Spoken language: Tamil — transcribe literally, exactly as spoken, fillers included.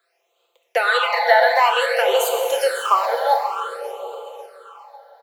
டாய்லெட் திறந்தாலே தலை சுத்துது கருமம்.